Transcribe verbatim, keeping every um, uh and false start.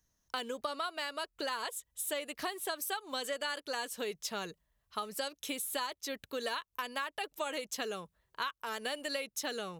अनुपमा मैमक क्लास सदिखन सबसँ मजेदार क्लास होइत छल। हमसभ खिस्सा, चुटकुला आ नाटक पढ़ैत छलहुँ आ आनन्द लैत छलहुँ।